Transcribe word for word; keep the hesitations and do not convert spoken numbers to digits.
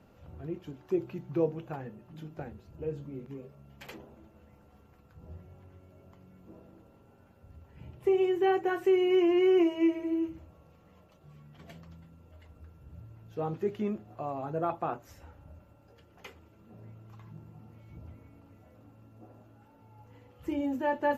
I need to take it double time, two times. Let's go again. Things that I see. So I'm taking uh, another part. Things that I